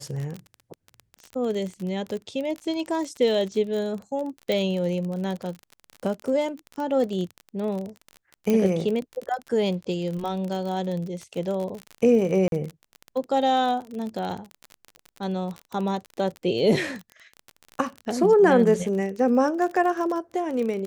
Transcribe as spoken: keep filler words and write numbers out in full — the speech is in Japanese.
すね。そうですね。あと、鬼滅に関しては自分本編よりもなんか学園パロディのなんかえ鬼え、滅学園っていう漫画があるんですけど、ええ、ええ。そこからなんかあのハマったっていうあ、感じそうなんなんで。ですね。じゃあ漫画からハマってアニメに